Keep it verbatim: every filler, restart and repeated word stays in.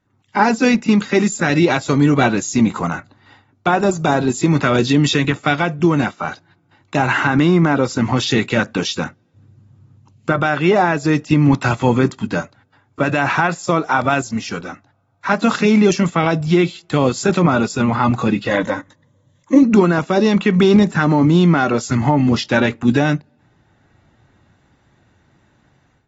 اعضای تیم خیلی سریع اسامی رو بررسی میکنن. بعد از بررسی متوجه میشن که فقط دو نفر در همه این مراسم ها شرکت داشتن و بقیه اعضای تیم متفاوت بودن و در هر سال عوض میشدن. حتی خیلی هاشون فقط یک تا سه تا مراسم رو همکاری کردن. اون دو نفری هم که بین تمامی مراسم ها مشترک بودن